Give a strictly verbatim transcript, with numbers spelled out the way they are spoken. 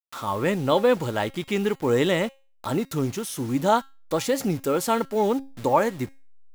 हांवें नवें भलायकी केंद्र पळयलें आनी थंयच्यो सुविधा तशेंच नितळसाण पळोवन दोळे दिप्प.